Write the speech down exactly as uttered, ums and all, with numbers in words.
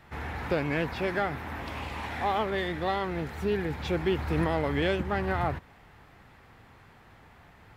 nečega, ali glavni cilj će biti malo vježbanja.